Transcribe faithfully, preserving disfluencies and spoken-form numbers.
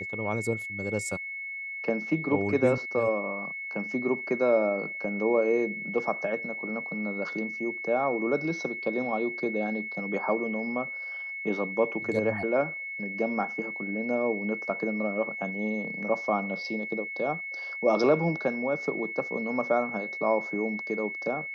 كانوا معانا زمان في المدرسة كان في جروب او كده يا البنت. اسطى كان في جروب كده كان اللي هو ايه الدفعة بتاعتنا كلنا كنا داخلين فيه وبتاع والولاد لسه بيتكلموا عليه وكده يعني كانوا بيحاولوا ان هم يظبطوا كده نتجمع. رحلة نتجمع فيها كلنا ونطلع كده نر- يعني ايه نرفع عن نفسينا كده وبتاع واغلبهم كان موافق واتفقوا ان هم فعلا هيطلعوا في يوم كده وبتاع